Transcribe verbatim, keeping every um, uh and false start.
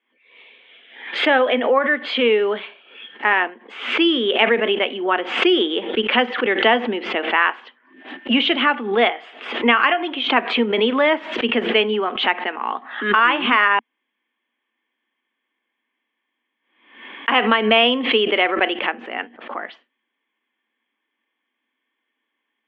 So in order to um, see everybody that you want to see, because Twitter does move so fast, you should have lists. Now, I don't think you should have too many lists because then you won't check them all. Mm-hmm. I have I have my main feed that everybody comes in, of course.